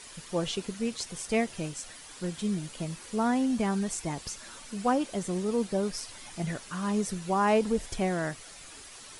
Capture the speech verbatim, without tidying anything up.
Before she could reach the staircase, Virginia came flying down the steps, white as a little ghost, and her eyes wide with terror.